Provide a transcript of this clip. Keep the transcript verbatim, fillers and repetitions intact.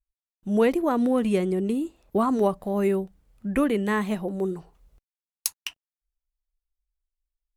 Mweri wa Muoria Nyoni wa mwaka uyu nduri na heho muno.